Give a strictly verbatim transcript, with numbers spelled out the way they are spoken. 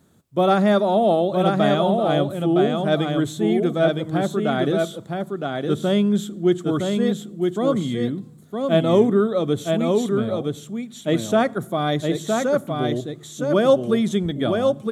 But I have all and abound, I am full, having received of Epaphroditus the things which were sent from you, an odor of a sweet smell, a sacrifice acceptable, well pleasing to God.